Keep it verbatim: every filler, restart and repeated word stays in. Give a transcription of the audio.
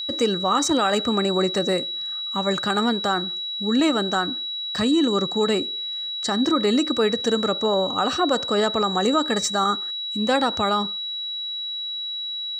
வாசல் அழைப்பு மணி ஒலித்தது. அவள் கணவன்தான் உள்ளே வந்தான், கையில் ஒரு கூடை. சந்துரு டெல்லிக்கு போயிட்டு திரும்புகிறப்போ அலகாபாத் கொய்யாப்பழம் மலிவாக கிடச்சிதான், இந்தாடா பழம்.